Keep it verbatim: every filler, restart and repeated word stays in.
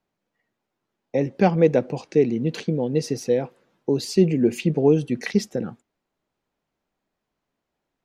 Elle permet d'apporter les nutriments nécessaires aux cellules fibreuses du cristallin.